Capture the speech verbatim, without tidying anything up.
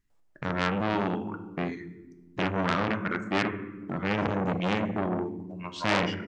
Hablando de, de jugadores, me refiero, tal vez rendimiento, o no sé,